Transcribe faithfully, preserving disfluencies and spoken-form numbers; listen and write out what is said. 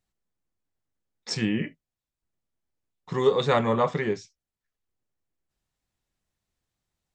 Sí, crudo, o sea, no la fríes.